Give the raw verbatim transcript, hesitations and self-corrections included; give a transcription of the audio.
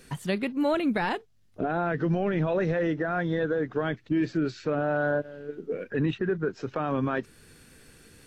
Ambassador. Good morning, Brad. Uh, good morning, Holly. How are you going? Yeah, the Grain Producers uh, Initiative, it's the Farmer Mate